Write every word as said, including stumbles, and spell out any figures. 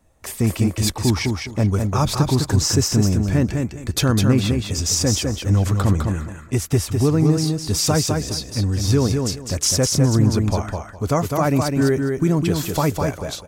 Thinking is crucial, and with obstacles consistently impending, determination is essential in overcoming them. It's this willingness, decisiveness, and resilience that sets Marines apart. With our fighting spirit, we don't just fight battles,